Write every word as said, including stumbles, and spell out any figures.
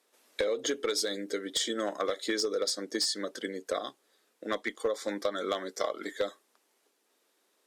È oggi presente vicino alla chiesa della Santissima Trinità una piccola fontanella metallica.